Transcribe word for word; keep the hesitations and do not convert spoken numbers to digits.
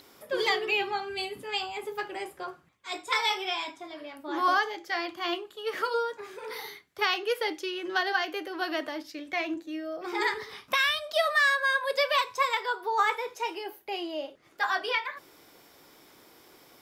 तू लग रही है मम्मी इसमें, ऐसे पकड़ो इसको। अच्छा लग रहा है, अच्छा लग रहा है, बहुत, बहुत अच्छा है। Thank you thank you Sachin, मला माहिती आहे तू बघत असशील। थैंक यू थैंक यू मामा, मुझे भी अच्छा लगा, बहुत अच्छा गिफ्ट है ये। तो अभी है ना